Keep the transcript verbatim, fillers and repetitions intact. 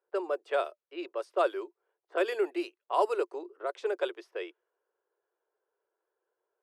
మధ్య ఈ బస్తాలు చలి నుండి ఆవులకు రక్షణ కల్పిస్తాయి.